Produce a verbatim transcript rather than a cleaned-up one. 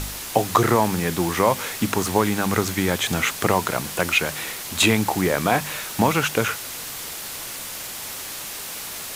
ogromnie dużo i pozwoli nam rozwijać nasz program. Także dziękujemy. Możesz też